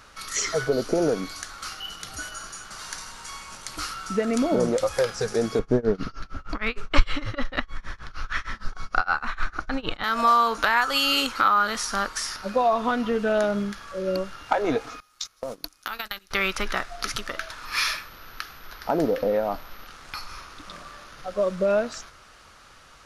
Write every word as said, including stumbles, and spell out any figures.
I'm gonna kill him. Is there any more? Only offensive interference. Right. uh, I need ammo badly. Oh, this sucks. I got a hundred. Um. Uh, I need it. Oh. I got ninety-three. Take that. Just keep it. I need an A R. I got a burst.